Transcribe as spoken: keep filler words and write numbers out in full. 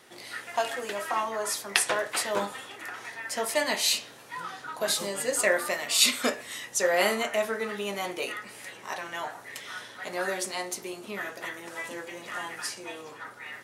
Hopefully you'll follow us from start till till finish. Question is, is there a finish? Is there an, ever going to be an end date? I don't know. I know there's an end to being here, but I mean, will there be an end to